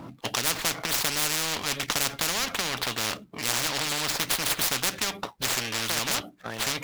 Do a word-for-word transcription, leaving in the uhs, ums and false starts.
O kadar farklı senaryo ve bir karakter var ki ortada. Yani olmaması için hiçbir sebep yok düşündüğün zaman. Aynen. Çünkü